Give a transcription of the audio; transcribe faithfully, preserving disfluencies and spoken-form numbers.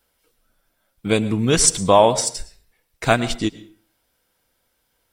Wenn du Mist baust, kann ich dir